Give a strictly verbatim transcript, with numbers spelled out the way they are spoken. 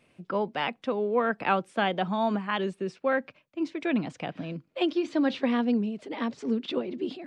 go back to work outside the home. How does this work? Thanks for joining us, Kathleen. Thank you so much for having me. It's an absolute joy to be here.